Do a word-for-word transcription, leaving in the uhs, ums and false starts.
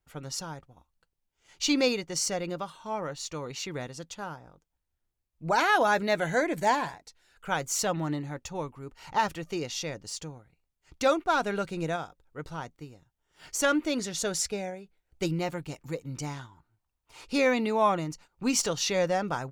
from the sidewalk. She made it the setting of a horror story she read as a child. "Wow, I've never heard of that," cried someone in her tour group after Thea shared the story. "Don't bother looking it up," replied Thea. "Some things are so scary, they never get written down. Here in New Orleans, we still share them by